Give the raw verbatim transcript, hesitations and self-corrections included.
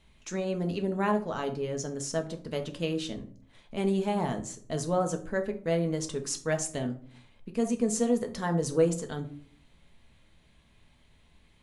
dream, and even radical ideas on the subject of education, and he has, as well as a perfect readiness to express them, because he considers that time is wasted on